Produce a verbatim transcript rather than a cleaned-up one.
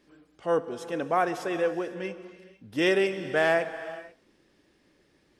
purpose. Can the body say that with me? Getting back